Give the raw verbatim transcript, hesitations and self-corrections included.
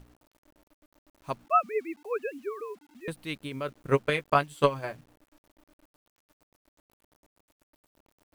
ਹੱਪਾ baby ਭੋਜਨ ਜੋੜੋ, ਜਿਸ ਦੀ ਕੀਮਤ ਰੁਪਏ ਪੰਜ ਸੌ ਹੈ।